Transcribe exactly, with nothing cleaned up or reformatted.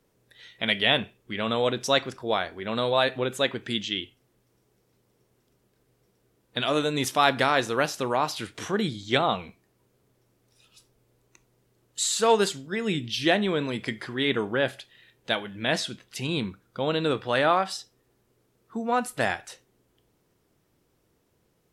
And again, we don't know what it's like with Kawhi. We don't know what it's like with P G. And other than these five guys, the rest of the roster is pretty young. So this really genuinely could create a rift that would mess with the team going into the playoffs. Who wants that?